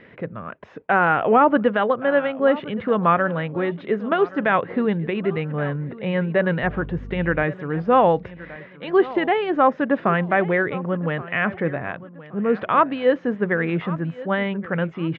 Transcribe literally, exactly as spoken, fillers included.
could not. Uh, while the development of English uh, into a modern language is most about who invaded England and then an effort to standardize the result, English today is also defined by where England went after that. The most obvious is the variations in slang, pronunciation,